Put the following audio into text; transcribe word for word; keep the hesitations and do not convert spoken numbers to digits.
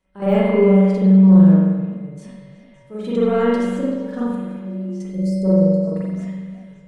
I acquiesced in the modern arguments, for she derived a simple comfort from these exposed arguments.